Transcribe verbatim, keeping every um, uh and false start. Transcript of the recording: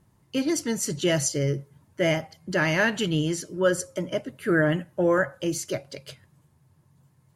It has been suggested that Diogenes was an Epicurean or a skeptic.